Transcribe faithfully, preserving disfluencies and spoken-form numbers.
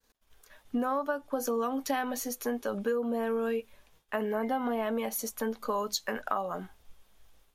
Novak was a long-time assistant of Bill Melroy, another Miami assistant coach and alum.